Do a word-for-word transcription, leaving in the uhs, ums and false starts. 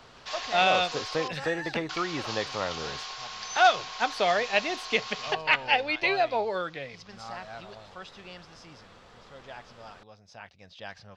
Okay. Uh, no, State, State of Decay three is the next one on the list. Oh, I'm sorry. I did skip it. Oh, we do have a horror game. He's been Not sacked. He, first two games of the season. Let's throw Jacksonville out. He wasn't sacked against Jacksonville.